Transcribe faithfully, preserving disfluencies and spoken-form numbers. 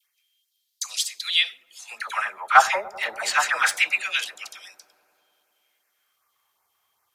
Constituyen, junto con el bocaje, el paisaje más típico del departamento.